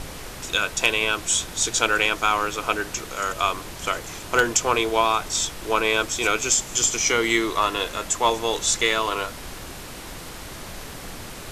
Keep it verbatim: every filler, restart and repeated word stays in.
uh, ten amps, six hundred amp hours, one hundred, or, um, sorry, one hundred twenty watts, one amps. You know, just just to show you on a, a twelve volt scale and a